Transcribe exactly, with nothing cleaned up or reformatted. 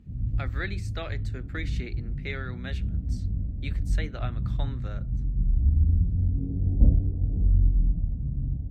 I've really started to appreciate imperial measurements. You could say that I'm a convert.